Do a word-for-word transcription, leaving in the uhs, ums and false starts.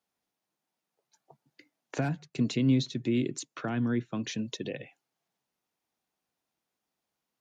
That continues to be its primary function today.